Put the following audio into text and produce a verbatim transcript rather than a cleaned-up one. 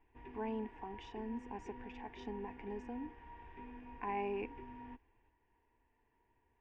brain functions as a protection mechanism. I